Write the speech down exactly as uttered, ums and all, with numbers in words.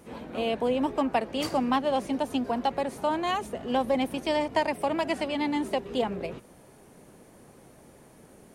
Eh, pudimos compartir con más de doscientas cincuenta personas los beneficios de esta reforma que se vienen en septiembre.